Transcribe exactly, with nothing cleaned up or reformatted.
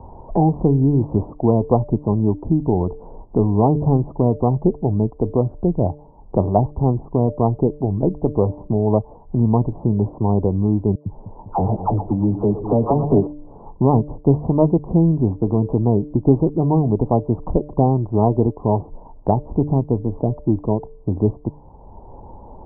Also use the square brackets on your keyboard. The right-hand square bracket will make the brush bigger. The left-hand square bracket will make the brush smaller, and you might have seen the slider moving uh, as you use those square brackets. Right, there's some other changes we're going to make, because at the moment, if I just click down, drag it across, that's the type of effect we've got with this.